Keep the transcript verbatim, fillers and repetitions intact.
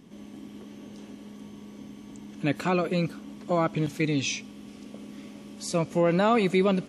and the color ink all up in the finish. So for now, if you want to